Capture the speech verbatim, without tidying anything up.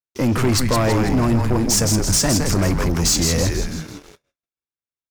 increased by nine point seven percent from April this year.